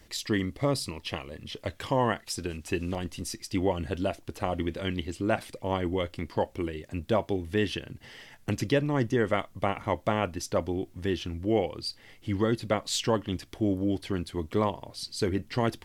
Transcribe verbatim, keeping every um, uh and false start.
extreme personal challenge. A car accident in nineteen sixty-one had left Bataille with only his left eye working properly and double vision. And to get an idea about, about how bad this double vision was, he wrote about struggling to pour water into a glass. So he'd try to